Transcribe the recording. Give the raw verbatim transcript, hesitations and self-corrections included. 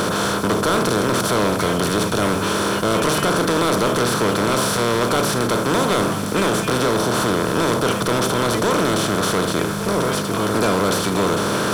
бэккантри, ну, в целом, как бы, здесь прям... Просто как это у нас, да, происходит? У нас локаций не так много, ну, в пределах Уфы. Ну, во-первых, потому что у нас горы очень высокие. Ну, Уральские горы. Да, Уральские горы.